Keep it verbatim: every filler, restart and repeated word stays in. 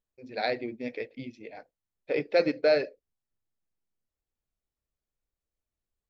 تنزل عادي والدنيا كانت ايزي يعني. فابتدت بقى